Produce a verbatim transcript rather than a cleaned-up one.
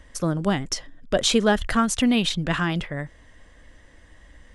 Rosalind went, but she left consternation behind her.